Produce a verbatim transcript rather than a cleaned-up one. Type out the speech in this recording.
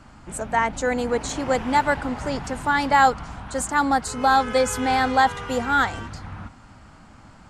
Of that journey, which he would never complete, to find out just how much love this man left behind.